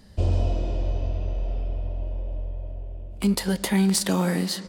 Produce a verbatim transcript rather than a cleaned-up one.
Into the train stores.